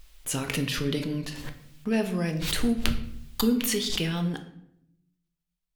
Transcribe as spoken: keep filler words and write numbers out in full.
sagt entschuldigend: Reverend Toop rühmt sich gern